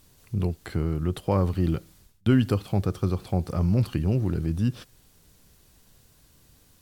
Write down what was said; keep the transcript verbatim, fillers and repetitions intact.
Donc euh, le trois avril, de huit heures trente à treize heures trente à Montriond, vous l'avez dit.